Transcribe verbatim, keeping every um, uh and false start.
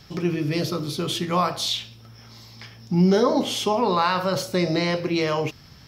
sobrevivência dos seus filhotes. Não só lavas tenebriels,